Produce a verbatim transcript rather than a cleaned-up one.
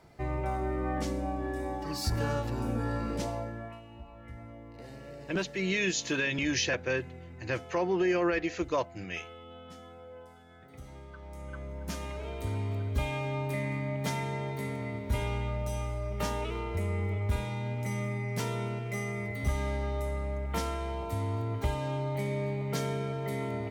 I must be used to their new shepherd and have probably already forgotten me.